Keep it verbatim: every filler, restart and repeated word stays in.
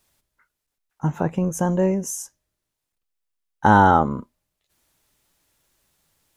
on fucking Sundays. Um,